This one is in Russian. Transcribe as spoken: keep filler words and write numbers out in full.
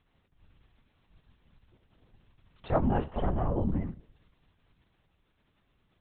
Темная сторона Луны.